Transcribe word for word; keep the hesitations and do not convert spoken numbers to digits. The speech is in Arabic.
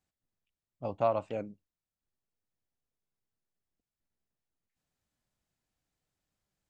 لو تعرف يعني.